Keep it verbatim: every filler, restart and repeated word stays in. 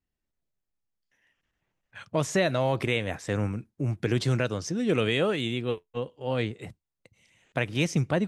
O sea, no, créeme, hacer un, un peluche de un ratoncito, yo lo veo y digo, hoy, para que quede simpático.